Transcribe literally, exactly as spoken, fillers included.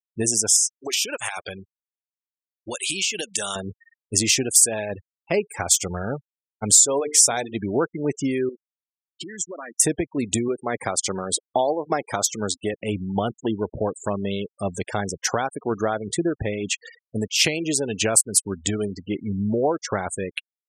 This is a, what should have happened. What he should have done is he should have said, hey, customer, I'm so excited to be working with you. Here's what I typically do with my customers. All of my customers get a monthly report from me of the kinds of traffic we're driving to their page and the changes and adjustments we're doing to get you more traffic